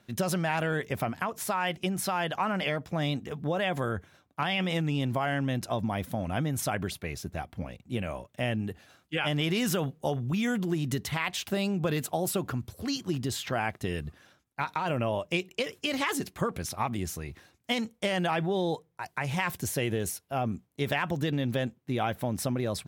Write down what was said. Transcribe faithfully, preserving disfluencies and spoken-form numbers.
It doesn't matter if I'm outside, inside, on an airplane, whatever. I am in the environment of my phone. I'm in cyberspace at that point, you know, and yeah. and it is a, a weirdly detached thing, but it's also completely distracted. I, I don't know. It, it it has its purpose, obviously. And and I will I, I have to say this. Um, if Apple didn't invent the iPhone, somebody else